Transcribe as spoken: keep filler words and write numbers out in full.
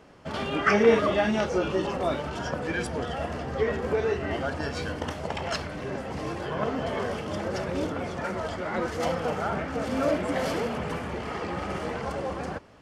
Я не отсюда, через путь. Надеюсь.